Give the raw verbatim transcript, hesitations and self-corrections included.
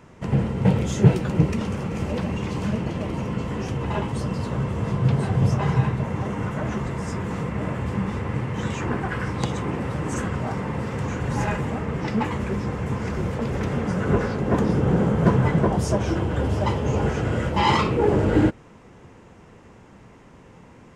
Je l'ai collé.